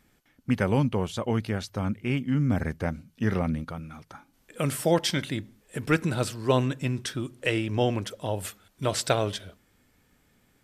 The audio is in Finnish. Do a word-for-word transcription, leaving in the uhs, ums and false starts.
Mitä Lontoossa oikeastaan ei ymmärretä Irlannin kannalta? Unfortunately, Britain has run into a moment of nostalgia.